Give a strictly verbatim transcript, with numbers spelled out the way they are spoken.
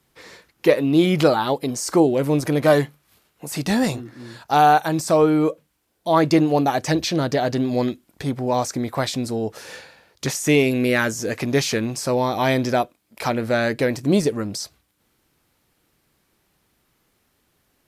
get a needle out in school, everyone's going to go, what's he doing? Mm-hmm. Uh, and so I didn't want that attention. I, did, I didn't want people asking me questions or just seeing me as a condition. So I, I ended up kind of uh, going to the music rooms.